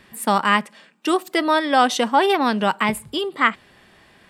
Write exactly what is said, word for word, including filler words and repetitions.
ساعت جفتمان لاشه هایمان را از این پهن